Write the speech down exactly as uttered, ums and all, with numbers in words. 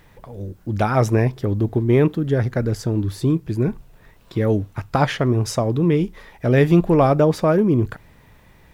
o, o D A S, né, que é o documento de arrecadação do Simples, né, que é o, a taxa mensal do M E I, ela é vinculada ao salário mínimo.